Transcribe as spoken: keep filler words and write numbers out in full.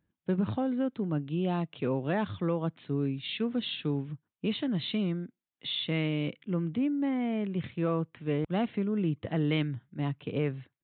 ובכל זאת הוא מגיע כאורח לא רצוי שוב ושוב. יש אנשים שלומדים לחיות ואולי אפילו להתעלם מהכאב.